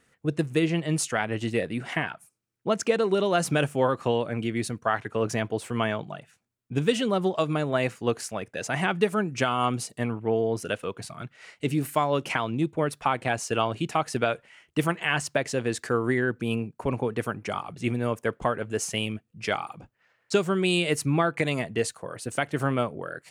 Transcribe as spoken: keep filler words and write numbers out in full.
with the vision and strategy that you have. Let's get a little less metaphorical and give you some practical examples from my own life. The vision level of my life looks like this. I have different jobs and roles that I focus on. If you follow Cal Newport's podcast at all, he talks about different aspects of his career being quote unquote different jobs, even though if they're part of the same job. So for me, it's marketing at Discourse, effective remote work,